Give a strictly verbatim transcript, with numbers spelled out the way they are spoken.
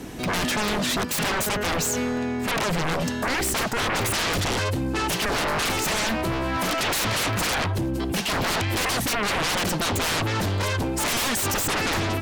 Patrol ships and zippers. For overall, we're simply excited. You can walk back there. You can walk back there. You can walk anything you want about that. So yes, just